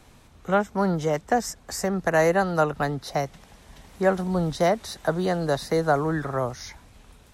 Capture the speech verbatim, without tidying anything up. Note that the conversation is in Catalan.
Les mongetes sempre eren del ganxet i els mongets havien de ser de l'ull ros.